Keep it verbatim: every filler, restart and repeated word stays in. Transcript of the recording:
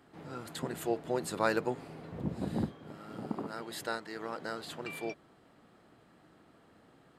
Uh, twenty-four points available. Uh, how we stand here right now is twenty-four.